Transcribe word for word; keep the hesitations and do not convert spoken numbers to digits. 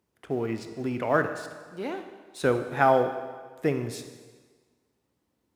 Toy's lead artist. Yeah. So how things